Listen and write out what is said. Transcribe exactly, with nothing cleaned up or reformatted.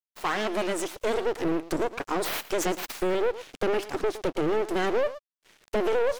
Vorher will er sich irgendeinem Druck ausgesetzt fühlen, der möchte auch nicht bedrängt werden, der will nicht